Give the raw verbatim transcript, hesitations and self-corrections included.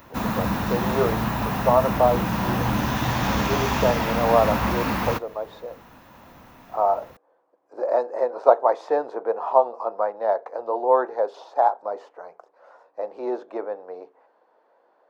Interior personifies really saying, you know what, I'm here because of my sin. Uh, and, and it's like my sins have been hung on my neck, and the Lord has sapped my strength, and He has given me